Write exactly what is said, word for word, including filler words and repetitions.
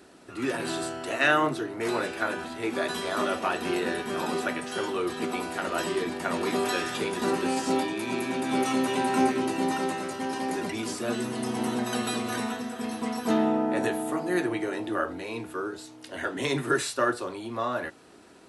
do that, it's just downs, or you may want to kind of take that down up idea, almost like a tremolo picking kind of idea, and kind of wait for the changes to the C, the B seven, and then from there, then we go into our main verse, and our main verse starts on E minor.